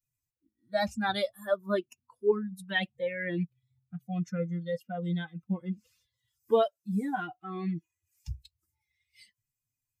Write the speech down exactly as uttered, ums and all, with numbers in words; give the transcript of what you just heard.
that's not it. I have, like, cords back there and my phone charger. That's probably not important. But, yeah, um,